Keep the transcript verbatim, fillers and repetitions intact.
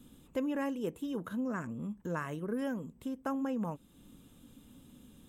แต่มีรายละเอียดที่อยู่ข้างหลังหลายเรื่องที่ต้องไม่มอง